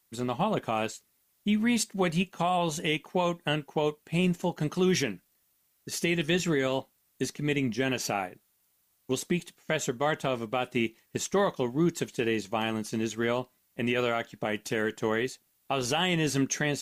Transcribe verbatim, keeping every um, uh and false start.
in the Holocaust, he reached what he calls a quote-unquote painful conclusion. The state of Israel is committing genocide. We'll speak to Professor Bartov about the historical roots of today's violence in Israel and the other occupied territories, how Zionism transformed